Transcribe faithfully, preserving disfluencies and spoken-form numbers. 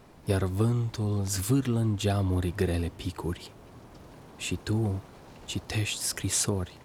iar vântul zvârlă în geamuri grele picuri. Și tu citești scrisori